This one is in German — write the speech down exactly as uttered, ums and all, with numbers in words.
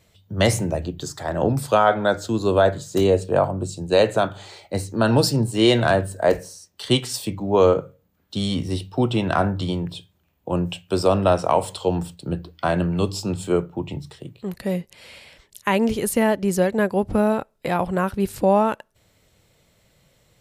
messen. Da gibt es keine Umfragen dazu, soweit ich sehe. Es wäre auch ein bisschen seltsam. Es, man muss ihn sehen als, als Kriegsfigur, die sich Putin andient und besonders auftrumpft mit einem Nutzen für Putins Krieg. Okay. Eigentlich ist ja die Söldnergruppe ja auch nach wie vor